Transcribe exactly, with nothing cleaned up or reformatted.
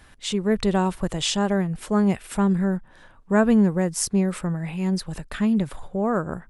She ripped it off with a shudder and flung it from her, rubbing the red smear from her hands with a kind of horror.